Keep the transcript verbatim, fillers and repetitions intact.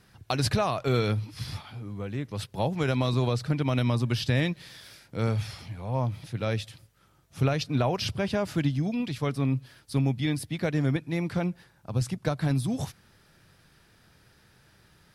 Alles klar, äh, überlegt, was brauchen wir denn mal so, was könnte man denn mal so bestellen? Äh, ja, vielleicht, vielleicht ein Lautsprecher für die Jugend. Ich wollte so einen, so einen mobilen Speaker, den wir mitnehmen können, aber es gibt gar keinen Such.